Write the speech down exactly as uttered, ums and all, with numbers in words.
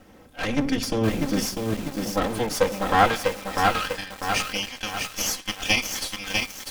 eigentlich so das so das Anführungszeichen normale normale Spiel, der uns geprägt, geprägt,